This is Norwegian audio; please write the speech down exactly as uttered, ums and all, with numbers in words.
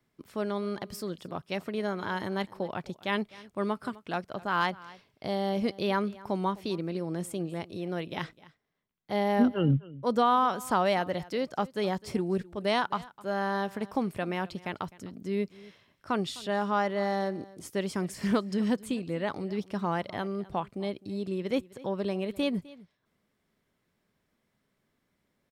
for noen episoder tilbake, fordi denne N R K-artikkelen hvor de har kartlagt at det er eh, en komma fire millioner single i Norge. Eh, og da sa jo jeg det rett ut at jeg tror på det, at, eh, for det kom frem i artikkelen at du kanskje har eh, større sjanse for å dø tidligere om du ikke har en partner i livet ditt over lengre tid.